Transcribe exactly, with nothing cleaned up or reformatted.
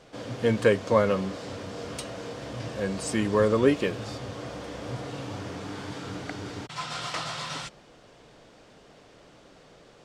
intake plenum and see where the leak is.